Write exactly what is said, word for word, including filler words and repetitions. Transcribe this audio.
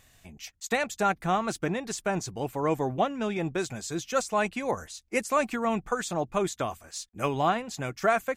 Stamps dot com has been indispensable for over one million businesses just like yours. It's like your own personal post office. No lines, no traffic,